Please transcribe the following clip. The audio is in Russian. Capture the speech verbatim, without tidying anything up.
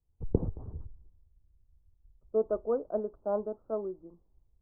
Кто такой Александр Шалыгин?